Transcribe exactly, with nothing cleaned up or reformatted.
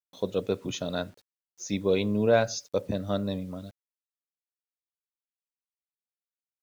خود را بپوشانند. زیبایی نور است و پنهان نمیماند.